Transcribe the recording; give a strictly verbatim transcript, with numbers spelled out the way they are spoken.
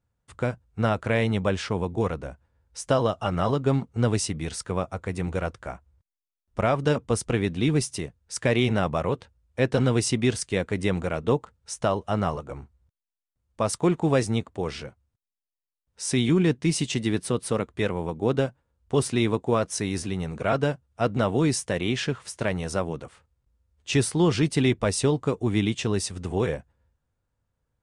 на окраине большого города, стала аналогом Новосибирского академгородка. Правда, по справедливости, скорее наоборот, это Новосибирский академгородок стал аналогом, поскольку возник позже. С июля тысяча девятьсот сорок первого года, после эвакуации из Ленинграда, одного из старейших в стране заводов, число жителей поселка увеличилось вдвое.